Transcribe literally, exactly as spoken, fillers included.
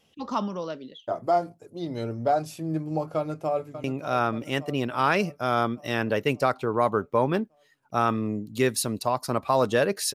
Çok hamur olabilir. Ya ben bilmiyorum. Ben şimdi bu makarna tarifi um, Anthony and I um, and I think Doctor Robert Bowman um, give some talks on apologetics